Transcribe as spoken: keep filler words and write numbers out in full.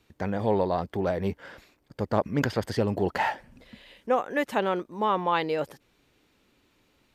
tänne Hollolaan tulee, niin tota, minkälaista siellä on kulkea? No nythän on maan mainiot